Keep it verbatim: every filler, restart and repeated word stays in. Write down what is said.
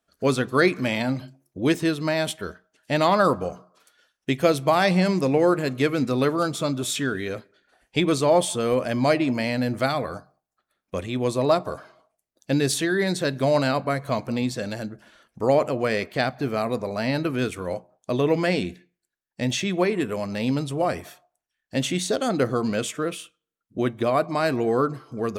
was a great man with his master, and honorable, because by him the Lord had given deliverance unto Syria. He was also a mighty man in valor, but he was a leper. And the Syrians had gone out by companies and had brought away a captive out of the land of Israel, a little maid, and she waited on Naaman's wife. And she said unto her mistress, Would God my Lord were the